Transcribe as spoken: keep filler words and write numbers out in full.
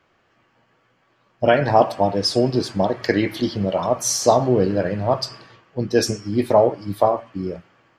Reinhard war der Sohn des markgräflichen Rats Samuel Reinhard und dessen Ehefrau Eva Beer.